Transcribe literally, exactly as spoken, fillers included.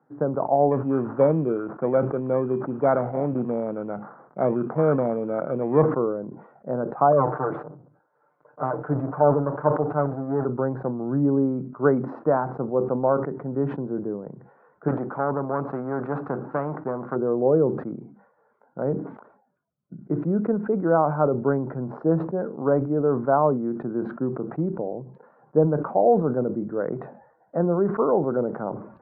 them to all of your vendors to let them know that you've got a handyman and a, a repairman and a, and a roofer and, and a tile person? Uh, could you call them a couple times a year to bring some really great stats of what the market conditions are doing? Could you call them once a year just to thank them for their loyalty? Right? If you can figure out how to bring consistent, regular value to this group of people, then the calls are going to be great and the referrals are going to come.